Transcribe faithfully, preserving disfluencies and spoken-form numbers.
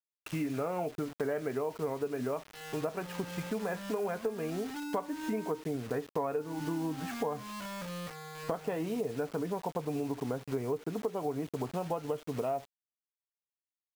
que não, que o Pelé é melhor, que o Ronaldo é melhor. Não dá pra discutir que o Messi não é também top cinco, assim, da história do, do, do esporte. Só que aí, nessa mesma Copa do Mundo que o Messi ganhou, sendo protagonista, botando a bola debaixo do braço,